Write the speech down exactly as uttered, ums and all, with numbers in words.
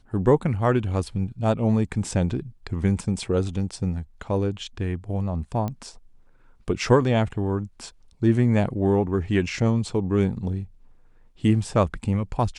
Her broken-hearted husband not only consented to Vincent's residence in the Collège des Bons Enfants, but shortly afterwards, leaving that world where he had shone so brilliantly, he himself became a postillion